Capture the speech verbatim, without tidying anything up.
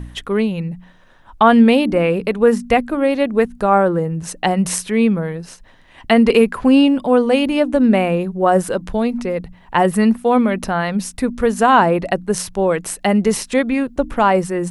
green. On May Day, it was decorated with garlands and streamers, and a Queen or Lady of the May was appointed, as in former times, to preside at the sports and distribute the prizes